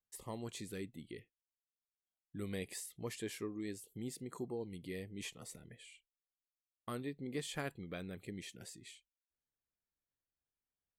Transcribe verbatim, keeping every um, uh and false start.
هام و چیزای دیگه. لومکس مشتش رو روی میز میکوبه و میگه میشناسمش. آندریت میگه شرط میبندم که میشناسیش.